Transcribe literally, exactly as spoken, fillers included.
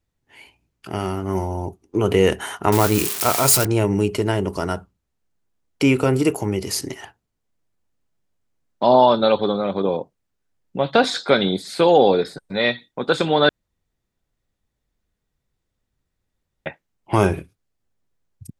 あの、ので、あまり、あ、朝には向いてないのかなっていう感じで米ですね。ああ、なるほど、なるほど。まあ確かにそうですね。私も同じ、はい。